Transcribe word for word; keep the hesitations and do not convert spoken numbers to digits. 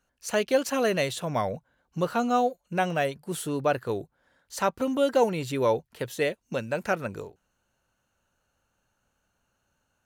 Cycle सालायनाय समाव मोखांआव नांनाय गुसु बारखौ साफ्रोमबो गावनि जिउआव खेबसे मोनदांथारनांगौ।